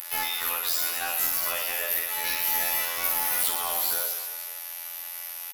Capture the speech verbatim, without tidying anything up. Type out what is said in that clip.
Wie größten Herzensprojekte der Kirche zu Hause.